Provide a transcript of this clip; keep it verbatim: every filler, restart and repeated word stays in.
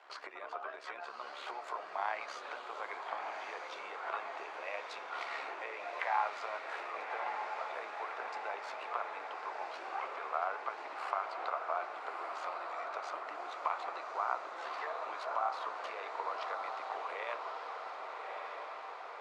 As crianças e adolescentes não sofram mais tantas agressões no dia a dia, pela internet, é, em casa. Então é importante dar esse equipamento para o Conselho Tutelar para que ele faça o trabalho de prevenção e visitação e tenha um espaço adequado, um espaço que é ecologicamente correto,